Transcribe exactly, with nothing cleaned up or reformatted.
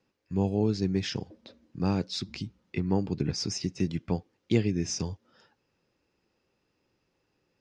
Morose et méchante, Mahatsuki est membre de la Société du Pan iridescent.